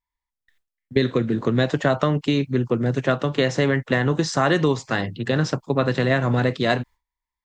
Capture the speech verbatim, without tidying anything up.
बिल्कुल बिल्कुल, मैं तो चाहता हूँ कि बिल्कुल मैं तो चाहता हूँ कि ऐसा इवेंट प्लान हो कि सारे दोस्त आए, ठीक है ना, सबको पता चले यार हमारा कि यार